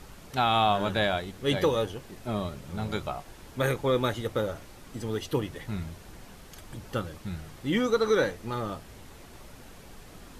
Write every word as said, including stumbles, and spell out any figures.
ああ、まだや、行ったことあるでしょ。うん、何回か。まあ、これ、まあ、やっぱり、いつもと一人で行ったのよ。夕方ぐらい、まあ、